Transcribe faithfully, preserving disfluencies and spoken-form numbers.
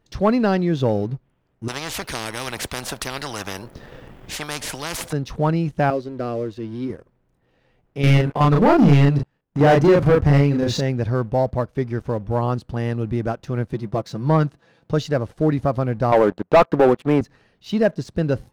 twenty-nine years old, living in Chicago, an expensive town to live in. She makes less than twenty thousand dollars a year. And on the one hand, the idea of her paying, and they're saying that her ballpark figure for a bronze plan would be about two hundred fifty bucks a month, plus she'd have a four thousand five hundred dollars deductible, which means she'd have to spend a